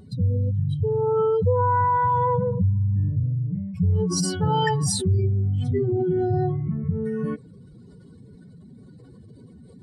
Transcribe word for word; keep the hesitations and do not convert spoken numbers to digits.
Sweet children, kiss my sweet children.